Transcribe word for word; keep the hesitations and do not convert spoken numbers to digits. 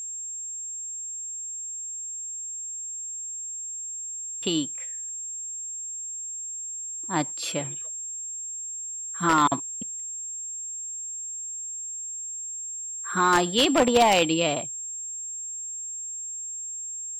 ठीक। अच्छा। हाँ। हाँ, ये बढ़िया आइडिया है।